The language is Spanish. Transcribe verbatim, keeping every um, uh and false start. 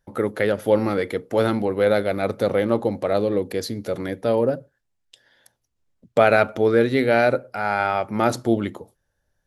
No creo que haya forma de que puedan volver a ganar terreno comparado a lo que es Internet ahora para poder llegar a más público.